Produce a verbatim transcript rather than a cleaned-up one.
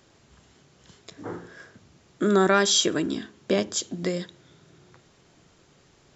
наращивание пять д